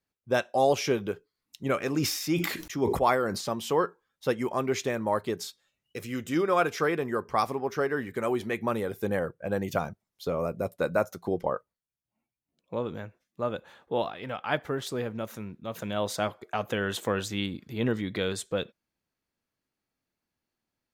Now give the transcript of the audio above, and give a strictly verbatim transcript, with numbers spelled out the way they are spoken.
that all should, you know, at least seek to acquire in some sort so that you understand markets. If you do know how to trade and you're a profitable trader, you can always make money out of thin air at any time. So that, that, that that's the cool part. Love it, man. Love it. Well, you know, I personally have nothing, nothing else out, out there as far as the, the interview goes, but